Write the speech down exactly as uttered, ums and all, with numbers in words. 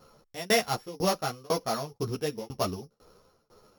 এনে আচহুৱা কাণ্ডৰ কাৰণ সোধোতে গম পালোঁ